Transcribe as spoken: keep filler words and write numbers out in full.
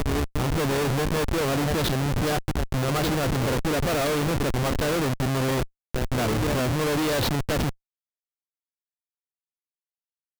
Desde el Meteo Galicia se anuncia una máxima temperatura para hoy en nuestra comarca de veintinueve grados. Las nueve días sin